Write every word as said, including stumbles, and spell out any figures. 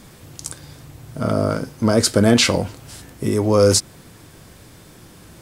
uh, my exponential. It was